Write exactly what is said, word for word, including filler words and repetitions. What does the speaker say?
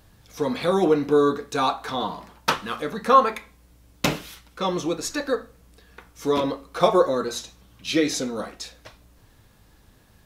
from heroinberg dot com. Now, every comic comes with a sticker from cover artist Jason Wright.